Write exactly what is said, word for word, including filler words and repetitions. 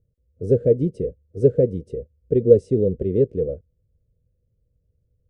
«Заходите, заходите», — пригласил он приветливо.